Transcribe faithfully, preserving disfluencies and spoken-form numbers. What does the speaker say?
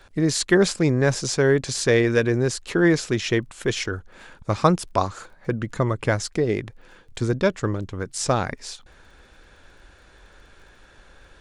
It is scarcely necessary to say that in this curiously shaped fissure, the Hansbach had become a cascade, to the detriment of its size.